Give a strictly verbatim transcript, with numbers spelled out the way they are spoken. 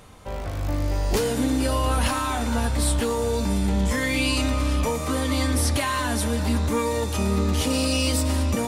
Wearing your heart like a stolen dream, opening skies with your broken keys.